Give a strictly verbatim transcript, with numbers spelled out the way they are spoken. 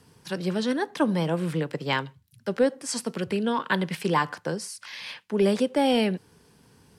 Τώρα διαβάζω ένα τρομερό βιβλίο, παιδιά, το οποίο σας το προτείνω ανεπιφυλάκτως, που λέγεται